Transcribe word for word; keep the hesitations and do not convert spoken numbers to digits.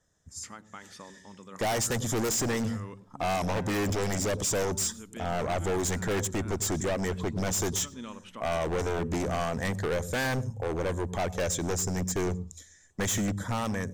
Guys, thank you for listening. Um, I hope you're enjoying these episodes. Uh, I've always encouraged people to drop me a quick message, uh, whether it be on Anchor F M or whatever podcast you're listening to. Make sure you comment